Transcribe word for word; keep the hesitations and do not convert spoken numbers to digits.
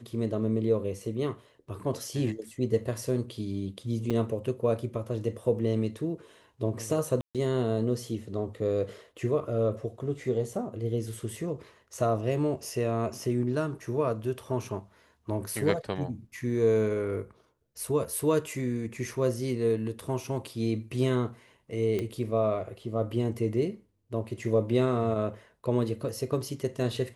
qui m'aide à m'améliorer, c'est bien. Par contre, si je Mhm. suis des personnes qui, qui disent du n'importe quoi, qui partagent des problèmes et tout, donc ça, Mhm. ça devient euh, nocif. Donc, euh, tu vois, euh, pour clôturer ça, les réseaux sociaux, ça a vraiment, c'est un, c'est une lame, tu vois, à deux tranchants. Donc, soit tu, Exactement. tu, euh, soit, soit tu, tu choisis le, le tranchant qui est bien et, et qui va, qui va bien t'aider. Donc, et tu vas bien, Mhm. euh, comment dire, c'est comme si tu étais un chef